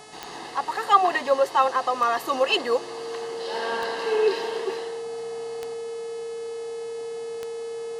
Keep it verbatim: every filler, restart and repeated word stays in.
Apakah kamu udah jomblo setahun atau malah seumur hidup?